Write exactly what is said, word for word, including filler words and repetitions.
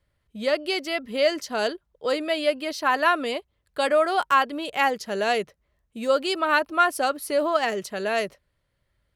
यज्ञ जे भेल छल ओहिमे यज्ञशालामे करोड़ों आदमी आयल छलथि, योगी महात्मासब सेहो आयल छलथि।